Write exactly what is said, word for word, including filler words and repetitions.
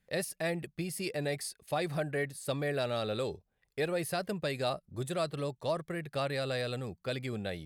Yes and P CNX five hundred సమ్మేళనాలలో ఇరవై శాతం పైగా గుజరాత్లో కార్పొరేట్ కార్యాలయాలను కలిగి ఉన్నాయి.